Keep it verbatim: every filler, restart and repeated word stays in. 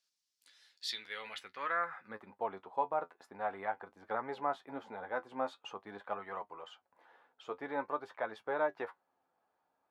Συνδεόμαστε τώρα με την πόλη του Χόμπαρτ. Στην άλλη άκρη της γραμμής μας είναι ο συνεργάτης μας Σωτήρης Καλογερόπουλος. Σωτήρη, εν πρώτης, καλησπέρα και